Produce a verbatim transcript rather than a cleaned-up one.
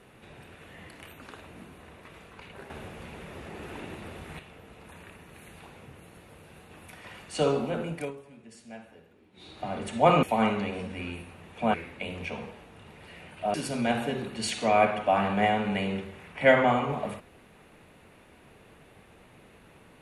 So let me go through this method. Uh, it's one finding the planet angel. Uh, this is a method described by a man named Hermann of